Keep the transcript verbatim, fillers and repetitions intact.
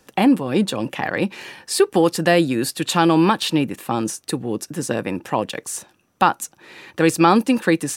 envoy, John Kerry, support their use to channel much-needed funds towards deserving projects. But there is mounting criticism